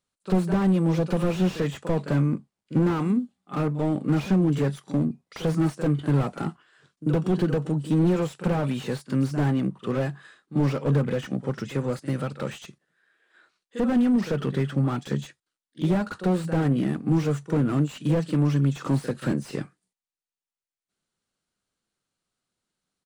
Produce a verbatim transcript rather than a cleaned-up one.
To zdanie może towarzyszyć potem nam albo naszemu dziecku przez następne lata, dopóty, dopóki nie rozprawi się z tym zdaniem, które może odebrać mu poczucie własnej wartości. Chyba nie muszę tutaj tłumaczyć, jak to zdanie może wpłynąć i jakie może mieć konsekwencje.